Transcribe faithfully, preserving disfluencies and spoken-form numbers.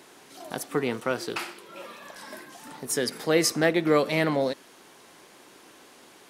That's pretty impressive. It says place Mega Grow animal